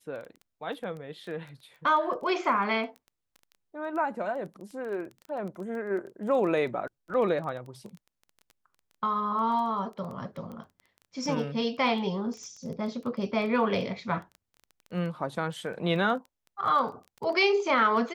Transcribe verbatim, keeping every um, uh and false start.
子完全没事啊？为为啥嘞？因为辣条它也不是它也不是肉类吧，肉类好像不行。哦，懂了懂了，就是你可嗯以带零食，但是不可以带肉类的是吧？嗯，好像是。你呢？哦，我跟你讲，我之